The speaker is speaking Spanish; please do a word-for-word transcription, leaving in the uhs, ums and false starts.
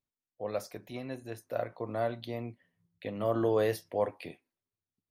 o las que tienes de estar con alguien que no lo es porque